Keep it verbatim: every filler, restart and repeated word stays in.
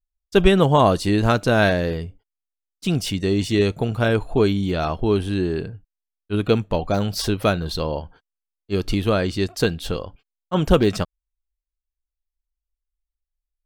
这边的话，其实他在近期的一些公开会议啊，或者是就是跟宝钢吃饭的时候，有提出来一些政策。他们特别讲